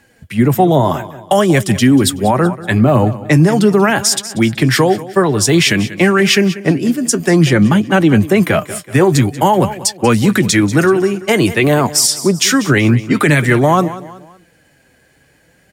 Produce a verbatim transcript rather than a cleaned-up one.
beautiful lawn. All you have to do is water and mow, and they'll do the rest. Weed control, fertilization, aeration, and even some things you might not even think of. They'll do all of it, while you could do literally anything else. With TruGreen, you can have your lawn